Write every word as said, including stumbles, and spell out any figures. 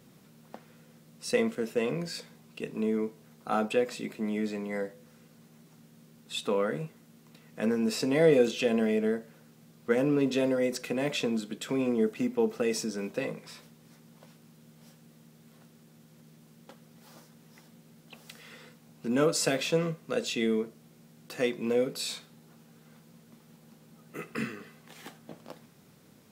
Same for things. Get new objects you can use in your story. And then the scenarios generator randomly generates connections between your people, places, and things. The notes section lets you type notes